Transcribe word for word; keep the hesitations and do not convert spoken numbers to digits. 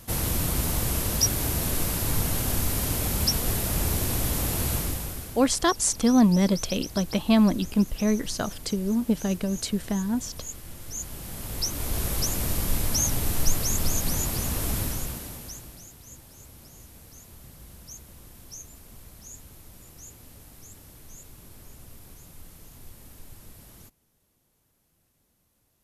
Or stop still and meditate, like the Hamlet you compare yourself to if I go too fast.